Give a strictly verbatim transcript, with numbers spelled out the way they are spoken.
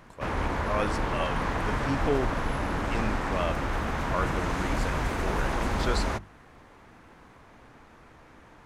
club because of the people in the club are the reason for it. Just